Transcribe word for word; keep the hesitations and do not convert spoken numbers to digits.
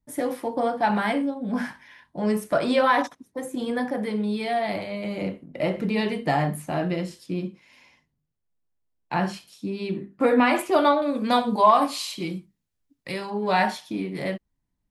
Se eu for colocar mais um, um esporte. E eu acho que, tipo assim, ir na academia é, é prioridade, sabe? Acho que, acho que, por mais que eu não, não goste, eu acho que é